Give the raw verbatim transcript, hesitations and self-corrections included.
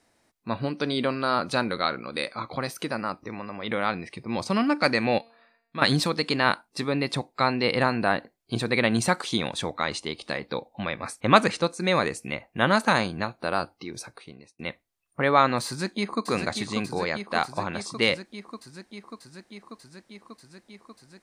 まあ本当にいろんなジャンルがあるので、あ、これ好きだなっていうものもいろいろあるんですけども、その中でも、まあ印象的な、自分で直感で選んだ印象的なにさく品を紹介していきたいと思います。えまず一つ目はですね、ななさいになったらっていう作品ですね。これはあの、鈴木福くんが主人公をやったお話で、